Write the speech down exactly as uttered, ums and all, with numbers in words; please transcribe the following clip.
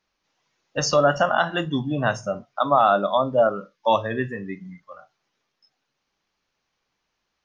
اصالتا اهل دوبلین هستم اما الان در قاهره زندگی می کنم.